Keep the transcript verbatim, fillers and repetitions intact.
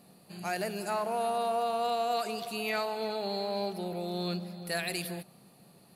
على الأرائك ينظرون تعرف